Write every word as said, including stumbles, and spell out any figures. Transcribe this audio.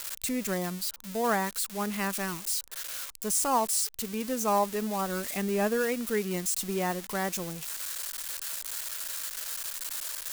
two grams, borax, one half ounce. The salts to be dissolved in water and the other ingredients to be added gradually.